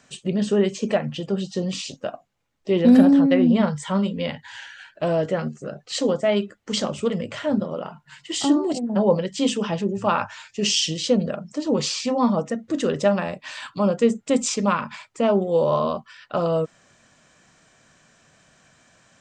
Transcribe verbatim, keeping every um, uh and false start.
里面所有的一切感知都是真实的。对，人可能躺在一个营养舱里面，呃，这样子，是我在一部小说里面看到了，就是目前哦，我们的技术还是无法就实现的，但是我希望哈，在不久的将来，忘了最最起码在我呃